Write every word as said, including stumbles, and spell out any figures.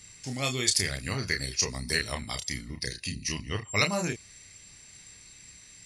Sumado este año al de Nelson Mandela, Martin Luther King junior o la madre